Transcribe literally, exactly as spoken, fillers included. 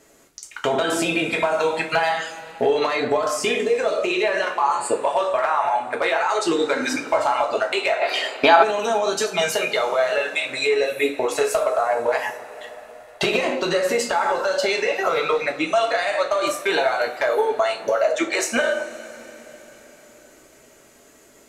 Total seat इनके पास देखो कितना है, ओ माय गॉड सीट देख रहे हो तेरह हजार पाँच सौ, बहुत बड़ा अमाउंट है भाई, आराम से लोगों को एडमिशन परेशान मत होना, ठीक है। यहाँ पे उन्होंने बहुत अच्छे मेंशन किया हुआ है, एलएलबी बीएलएलबी कोर्सेज सब बताया हुआ है, ठीक है। तो जैसे स्टार्ट होता है, अच्छा ये देख रहे हो इन लोग ने विमल का है बताओ इस पे लगा रखा है, ओ माय गॉड एजुकेशनल